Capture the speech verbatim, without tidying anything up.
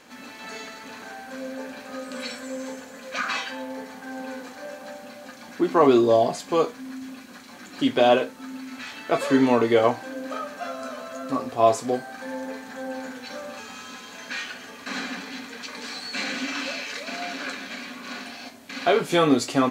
We probably lost, but keep at it. Got three more to go. Not impossible. I have a feeling those counts